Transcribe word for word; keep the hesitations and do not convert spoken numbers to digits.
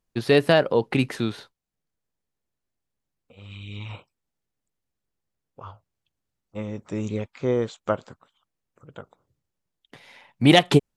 César o Crixus. Eh, wow. Eh, te diría que Spartacus. Spartacus. Mira que